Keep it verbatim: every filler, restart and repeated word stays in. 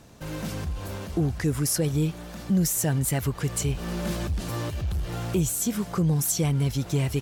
Où que vous soyez, nous sommes à vos côtés. Et si vous commenciez à naviguer avec